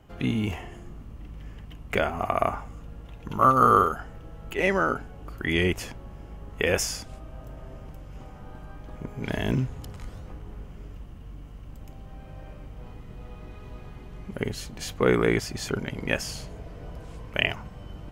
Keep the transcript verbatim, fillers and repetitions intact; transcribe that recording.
B. Ga. Mer. Gamer. Create. Yes. And then. Legacy display, legacy surname. Yes. Bam.